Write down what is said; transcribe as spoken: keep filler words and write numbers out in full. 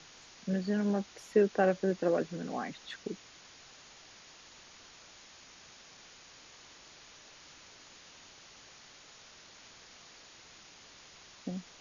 Mas eu não me apeteceu estar a fazer trabalhos manuais, desculpe. Sim.